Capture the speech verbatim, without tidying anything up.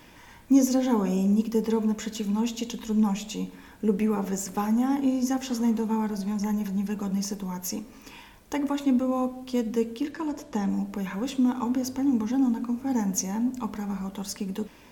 Nie zrażały jej nigdy drobne przeciwności czy trudności. Lubiła wyzwania i zawsze znajdowała rozwiązanie w niewygodnej sytuacji. Tak właśnie było, kiedy kilka lat temu pojechałyśmy obie z panią Bożeną na konferencję o prawach autorskich do